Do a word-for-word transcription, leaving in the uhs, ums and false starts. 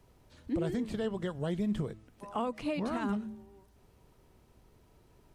But mm-hmm. I think today we'll get right into it. Okay, We're Tom. On.